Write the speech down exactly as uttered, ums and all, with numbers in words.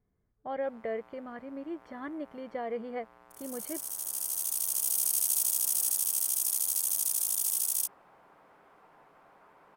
और अब डर के मारे मेरी जान निकली जा रही है कि मुझे